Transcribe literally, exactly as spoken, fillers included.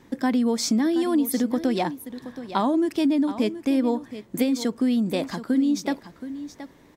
借りをしないようにすることや、仰向け寝の徹底を全職員で確認した